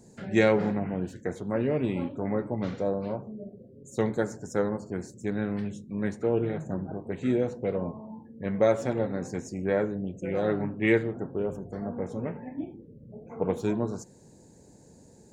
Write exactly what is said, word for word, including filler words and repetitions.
ya hubo una modificación mayor y como he comentado, ¿no? Son casas que sabemos que tienen un, una historia, están protegidas, pero en base a la necesidad de mitigar algún riesgo que pueda afectar a una persona, procedimos a